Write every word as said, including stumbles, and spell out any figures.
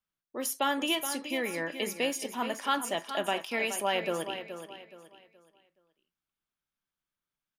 Respondeat superior is based upon the concept of vicarious liability.